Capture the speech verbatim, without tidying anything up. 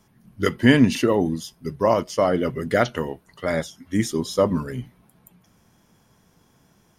The pin shows the broadside of a "Gato"-class diesel submarine.